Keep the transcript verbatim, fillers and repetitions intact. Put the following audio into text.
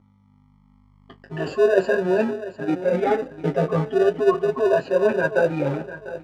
Gezurra esan nuen, Bitaian eta konturatu orduko bazegoen atarian.